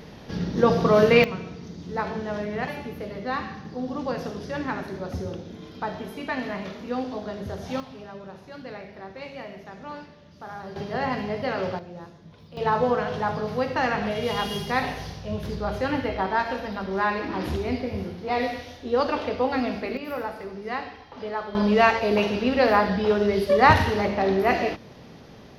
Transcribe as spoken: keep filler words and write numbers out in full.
los problemas, las vulnerabilidades y se les da un grupo de soluciones a la situación. Participan en la gestión, organización y elaboración de la estrategia de desarrollo para las actividades a nivel de la localidad. Elaboran la propuesta de las medidas a aplicar en situaciones de catástrofes naturales, accidentes industriales y otros que pongan en peligro la seguridad de la comunidad, el equilibrio de la biodiversidad y la estabilidad